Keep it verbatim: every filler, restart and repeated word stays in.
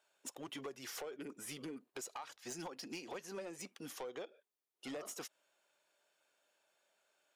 ist gut über die Folgen sieben bis acht. Wir sind heute, nee, heute sind wir in der siebten Folge. Die letzte Folge.